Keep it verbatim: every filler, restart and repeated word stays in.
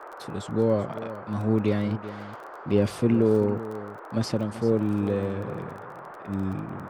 في الأسبوع مهول يعني، بيقفله مثلا فوق ال ال-